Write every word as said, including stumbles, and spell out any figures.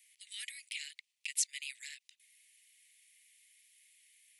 The wandering cat gets many a rap.